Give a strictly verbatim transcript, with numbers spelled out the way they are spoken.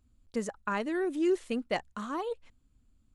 Does either of you think that I